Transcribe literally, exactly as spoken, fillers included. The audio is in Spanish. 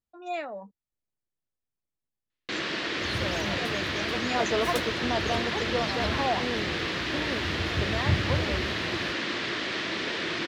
miedo. No le tengo miedo solo porque es más grande que yo. No. ¿Verdad? Ok.